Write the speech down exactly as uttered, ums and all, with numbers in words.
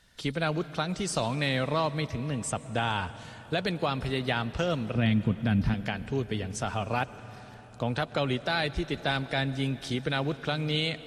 ขีปนาวุธครั้งที่สองในรอบไม่ถึงหนึ่งสัปดาห์และเป็นความพยายามเพิ่มแรงกดดันทางการทูตไปยังสหรัฐกองทัพเกาหลีใต้ที่ติดตามการยิงขีปนาวุธครั้งนี้